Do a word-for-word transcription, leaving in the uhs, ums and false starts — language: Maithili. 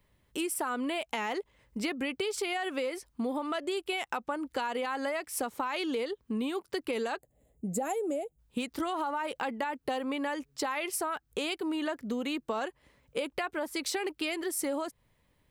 ई सामने आयल जे ब्रिटिश एयरवेज मोहम्मदीकेँ अपन कार्यालयक सफाई लेल नियुक्त कयलक, जाहिमे हीथ्रो हवाई अड्डा टर्मिनल चारि सँ एक मीलक दूरी पर एकटा प्रशिक्षण केन्द्र सेहो